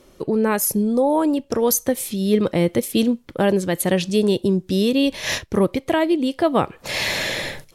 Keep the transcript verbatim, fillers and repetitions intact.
у нас, но не просто фильм, это фильм, называется «Рождение империи», про Петра Великого.